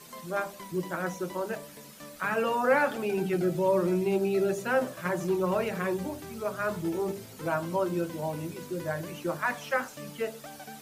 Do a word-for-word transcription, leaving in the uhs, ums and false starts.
و متاسفانه علیرغم اینکه به بار نمیرسن هزینه های هنگفتی رو هم به اون رمال یا دعانویس یا درویش یا هر شخصی که